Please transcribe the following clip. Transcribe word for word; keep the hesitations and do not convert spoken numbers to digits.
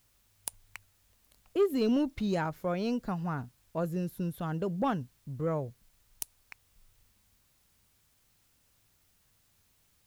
Izi mu pii a frɔye nka ho a ɔdze nsunsuando bɔn brɛw.